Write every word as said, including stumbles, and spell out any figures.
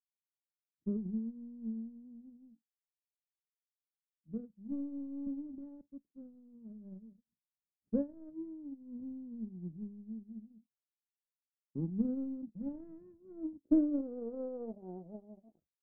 Mhm. There's room at the cross for you. A million times more.